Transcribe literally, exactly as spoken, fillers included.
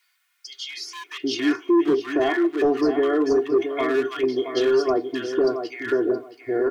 Did you see the chap over there with his arms in the air like he just doesn't care?